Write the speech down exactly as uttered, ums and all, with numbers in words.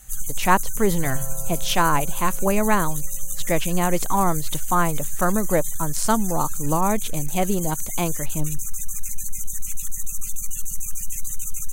The trapped prisoner had shied halfway around, stretching out its arms to find a firmer grip on some rock large and heavy enough to anchor him.